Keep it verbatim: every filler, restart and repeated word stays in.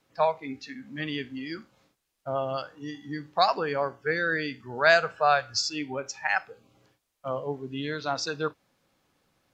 talking to many of you, uh, you, you probably are very gratified to see what's happened uh, over the years. And I said there